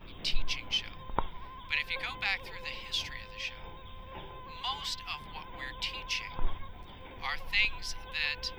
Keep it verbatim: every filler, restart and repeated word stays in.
a teaching show. But if you go back through the history of the show, most of what we're teaching are things that